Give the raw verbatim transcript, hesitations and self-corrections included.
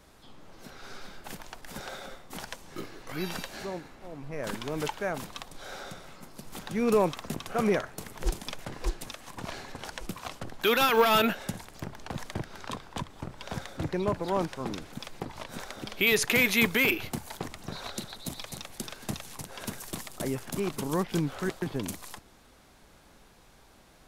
You don't come here, you understand? You don't come here. Do not run. You cannot run from me. He is K G B. I escaped Russian prison.